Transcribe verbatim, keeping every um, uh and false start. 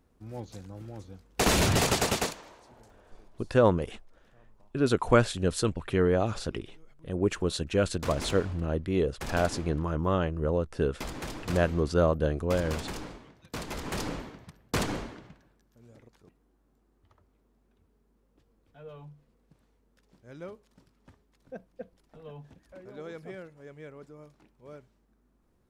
But tell me, it is a question of simple curiosity, and which was suggested by certain ideas passing in my mind relative to Mademoiselle Danglars. Hello. Hello? Hello. Hello, I am here. I am here. What do I... What?